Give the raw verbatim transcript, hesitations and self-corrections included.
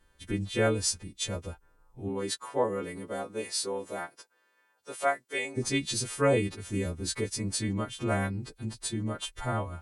been jealous of each other, always quarrelling about this or that. The fact being that each is afraid of the others getting too much land and too much power.